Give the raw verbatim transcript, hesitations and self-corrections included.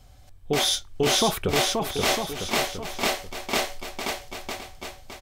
or, or softer, or softer, softer, softer.